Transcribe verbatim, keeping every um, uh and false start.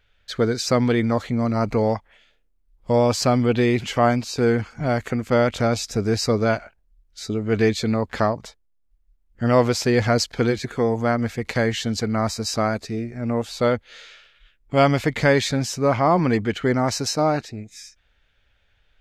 whether it's somebody knocking on our door or somebody trying to uh, convert us to this or that sort of religion or cult. And obviously it has political ramifications in our society, and also ramifications to the harmony between our societies.